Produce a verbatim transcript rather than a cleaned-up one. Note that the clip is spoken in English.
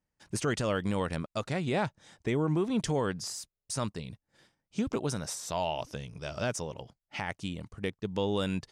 The storyteller ignored him. Okay, yeah, they were moving towards something. He hoped it wasn't a Saw thing, though. That's a little hacky and predictable, and